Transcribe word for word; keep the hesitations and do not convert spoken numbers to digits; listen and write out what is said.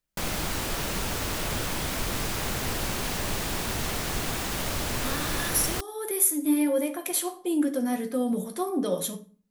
ああ、そうですね。お出かけショッピングとなると、もうほとんどショッ